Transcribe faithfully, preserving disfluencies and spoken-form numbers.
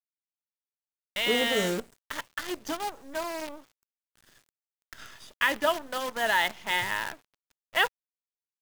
And I, I don't know. Gosh, I don't know that I have. And